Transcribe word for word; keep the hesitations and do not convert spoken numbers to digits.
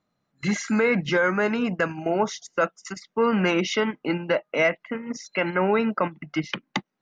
This made Germany the most successful nation in the Athens canoeing competition.